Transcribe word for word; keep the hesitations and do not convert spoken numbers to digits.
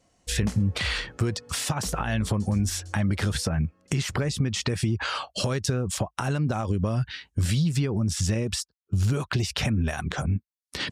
finden, wird fast allen von uns ein Begriff sein. Ich spreche mit Steffi heute vor allem darüber, wie wir uns selbst wirklich kennenlernen können.